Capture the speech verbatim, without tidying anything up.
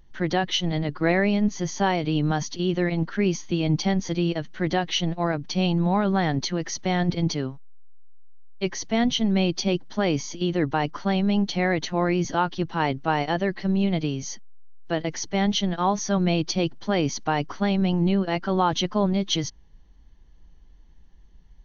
production. An agrarian society must either increase the intensity of production or obtain more land to expand into. Expansion may take place either by claiming territories occupied by other communities, but expansion also may take place by claiming new ecological niches.